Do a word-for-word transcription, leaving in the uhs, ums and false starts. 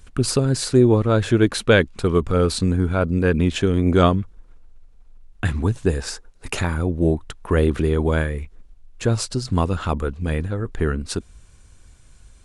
Precisely what I should expect of a person who hadn't any chewing gum. And with this, the cow walked gravely away, just as Mother Hubbard made her appearance at